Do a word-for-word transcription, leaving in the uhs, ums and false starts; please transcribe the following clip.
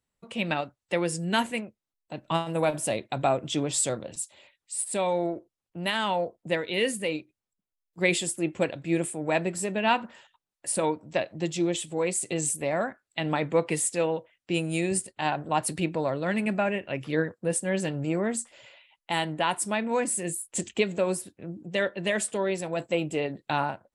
came out, there was nothing on the website about Jewish service. So now there is, they graciously put a beautiful web exhibit up so that the Jewish voice is there. And my book is still being used. Um, lots of people are learning about it, like your listeners and viewers. And that's my voice, is to give those, their, their stories and what they did uh,